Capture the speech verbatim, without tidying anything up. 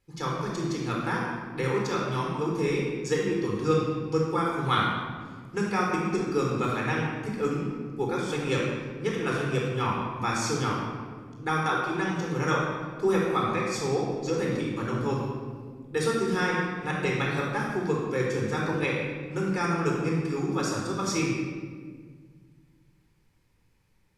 Trong các chương trình hợp tác để hỗ trợ nhóm yếu thế dễ bị tổn thương vượt qua khủng hoảng, nâng cao tính tự cường và khả năng thích ứng của các doanh nghiệp, nhất là doanh nghiệp nhỏ và siêu nhỏ, đào tạo kỹ năng cho người lao động, thu hẹp khoảng cách số giữa thành thị và nông thôn. Đề xuất thứ hai là đẩy mạnh hợp tác khu vực về chuyển giao công nghệ, nâng cao năng lực nghiên cứu và sản xuất vaccine.